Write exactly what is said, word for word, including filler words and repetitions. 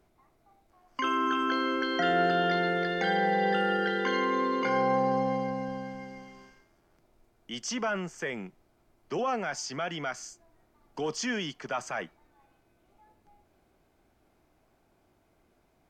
一番線、ドアが閉まります。ご注意ください。